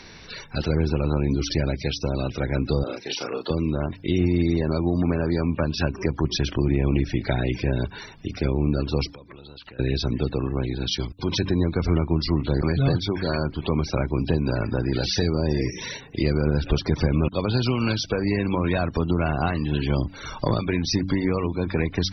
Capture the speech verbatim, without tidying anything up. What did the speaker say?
a través de la zona industrial aquesta de l'altre cantó d'aquesta rotonda, i en algun moment havíem pensat que potser es podria unificar i que, i que un dels dos pobles es quedés amb tota l'urbanització. Potser teníem que fer una consulta, i més no. penso que tothom estarà content de, de dir la seva i, i a veure després què fem. El que passa és un expedient molt llarg, pot durar anys això. Home, en principi jo el que crec és